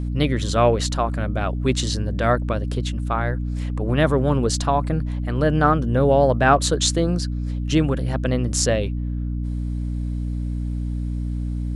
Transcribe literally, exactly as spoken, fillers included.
Niggers is always talking about witches in the dark by the kitchen fire, but whenever one was talking and letting on to know all about such things, Jim would happen in and say,